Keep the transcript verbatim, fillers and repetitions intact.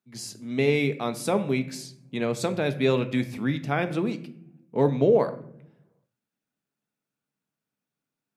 may, on some weeks, you know, sometimes be able to do three times a week or more.